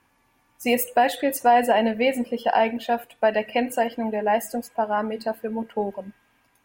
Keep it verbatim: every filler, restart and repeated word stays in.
Sie ist beispielsweise eine wesentliche Eigenschaft bei der Kennzeichnung der Leistungsparameter für Motoren.